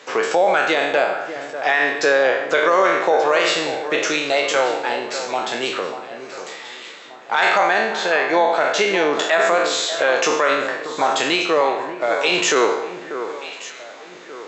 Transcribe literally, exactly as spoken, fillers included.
reform agenda and uh, the growing cooperation between NATO and Montenegro. I commend uh, your continued efforts uh, to bring Montenegro uh, into